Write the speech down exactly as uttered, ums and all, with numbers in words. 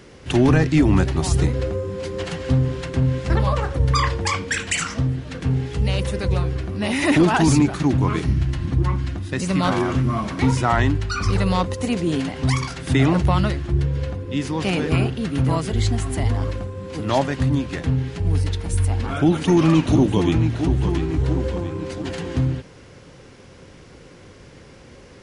Kulture i umetnosti. Neću da gledam. Ne, kulturni krugovi. Festival, dizajn. Idemo opet tribine. Film. Da ponovim. Izložbe. T V i video. Pozorišna scena. Nove knjige. Muzička scena. Kulturni krugovi.